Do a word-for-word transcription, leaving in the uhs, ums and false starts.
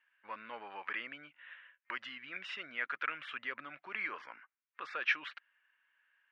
Вон нового времени подивимся некоторым судебным курьезам, посочувствуем.